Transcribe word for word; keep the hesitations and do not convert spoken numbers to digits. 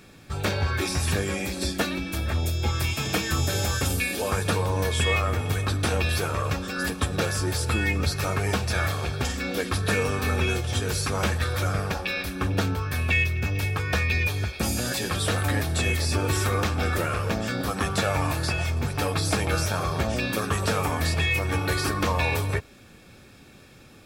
Money talks, money makes them all.